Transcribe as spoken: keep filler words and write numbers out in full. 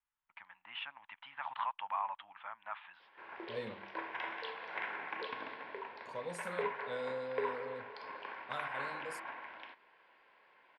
ريكومنديشن وتبتدي تاخد خطوه بقى على طول، فاهم؟ نفذ. ايوه خلاص تمام. آه... انا حاليا بس